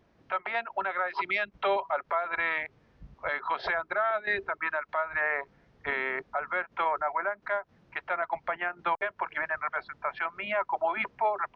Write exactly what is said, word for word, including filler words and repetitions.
También un agradecimiento al padre eh, José Andrade, también al padre eh, Alberto Nahuelanca, que están acompañando, porque vienen en representación mía como obispo,